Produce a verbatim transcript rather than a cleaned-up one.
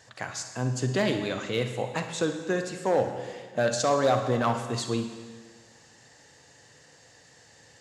podcast, and today we are here for episode thirty-four. Uh, sorry I've been off this week.